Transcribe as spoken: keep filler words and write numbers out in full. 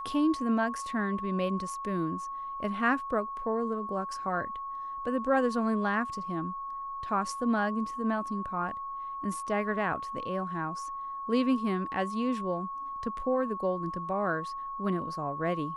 came to the mug's turn to be made into spoons, it half broke poor little Gluck's heart, but the brothers only laughed at him, tossed the mug into the melting pot, and staggered out to the alehouse, leaving him, as usual, to pour the gold into bars when it was all ready.